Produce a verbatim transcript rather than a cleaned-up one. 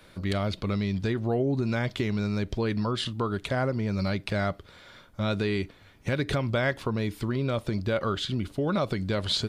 to be honest, but I mean, they rolled in that game, and then they played Mercersburg Academy in the nightcap. Uh, they had to come back from a three nothing de- or excuse me four nothing deficit